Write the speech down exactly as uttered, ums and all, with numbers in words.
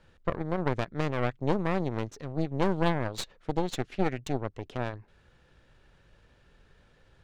But remember that men erect new monuments and leave new laurels for those who fear to do what they can.